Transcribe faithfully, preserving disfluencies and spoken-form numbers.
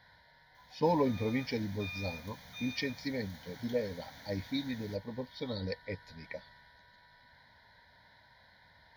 Solo in provincia di Bolzano il censimento rileva ai fini della proporzionale etnica.